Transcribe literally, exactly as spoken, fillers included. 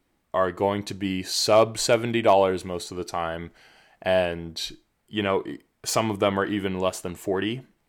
are going to be sub seventy dollars most of the time. And, you know, some of them are even less than forty dollars.